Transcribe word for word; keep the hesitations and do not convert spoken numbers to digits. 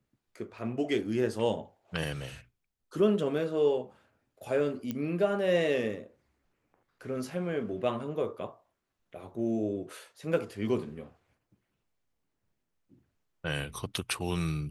그 반복에 의해서 네네. 그런 점에서 과연 인간의 그런 삶을 모방한 걸까?라고 생각이 들거든요. 네, 그것도 좋은